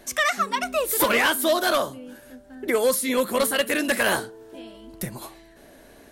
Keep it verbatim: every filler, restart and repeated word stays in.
から離れていく。そりゃそうだろ。両親を殺されてるんだから。でも